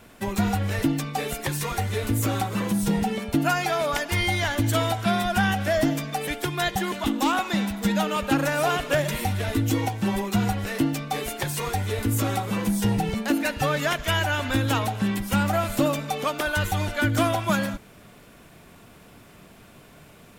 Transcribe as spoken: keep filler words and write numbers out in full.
Es que soy bien sabroso. Traigo vainilla y chocolate. Si tú me chupas, mami, cuidado no te arrebate. Vainilla y chocolate. Es que soy bien sabroso. Es que estoy acaramelao, sabroso como el azúcar, como el